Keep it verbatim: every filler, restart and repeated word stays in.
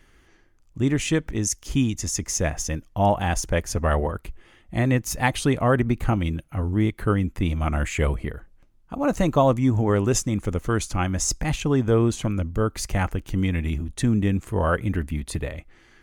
Leadership is key to success in all aspects of our work, and it's actually already becoming a recurring theme on our show here. I want to thank all of you who are listening for the first time, especially those from the Berks Catholic community who tuned in for our interview today.